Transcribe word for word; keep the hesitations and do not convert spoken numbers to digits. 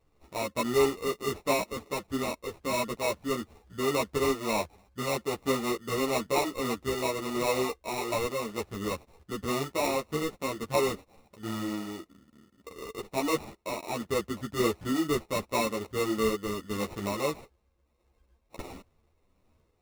Ah, también eh, está, está, está, esta declaración de la tercera, de la tercera, de Donald Trump, en el que la denominado a la guerra de doce días. Le pregunta a ustedes, para empezar, eh, estamos ante el principio de fin de esta, esta versión de, de, de las semanas.